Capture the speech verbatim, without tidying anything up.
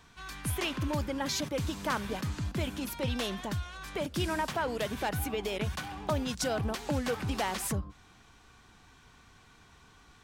Street Mood nasce per chi cambia, per chi sperimenta, per chi non ha paura di farsi vedere. Ogni giorno un look diverso.